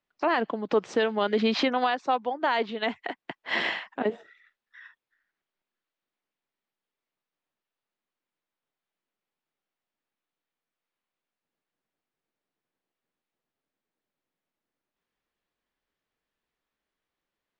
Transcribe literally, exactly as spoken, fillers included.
Claro, como todo ser humano, a gente não é só bondade, né. Mas